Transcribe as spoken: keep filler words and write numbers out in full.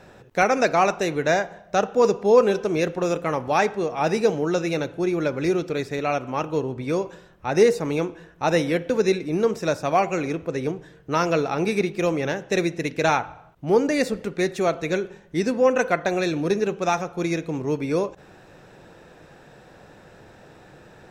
கடந்த காலத்தை விட தற்போது போர் நிறுத்தம் ஏற்படுவதற்கான வாய்ப்பு அதிகம் உள்ளது என கூறியுள்ள வெளியுறவுத்துறை செயலாளர் மார்கோ ரூபியோ, அதே சமயம் அதை எட்டுவதில் இன்னும் சில சவால்கள் இருப்பதையும் நாங்கள் அங்கீகரிக்கிறோம் என தெரிவித்திருக்கிறார். முந்தைய சுற்று பேச்சுவார்த்தைகள் இதுபோன்ற கட்டங்களில் முறிந்திருப்பதாக கூறியிருக்கும் ரூபியோ,